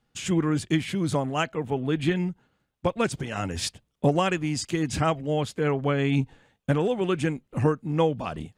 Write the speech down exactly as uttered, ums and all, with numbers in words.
shooters' issues on lack of religion. But let's be honest. A lot of these kids have lost their way, and a little religion hurt nobody.